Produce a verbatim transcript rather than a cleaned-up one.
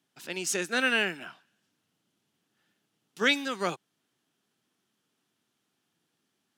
And he says, no, no, no, no, no. Bring the rope.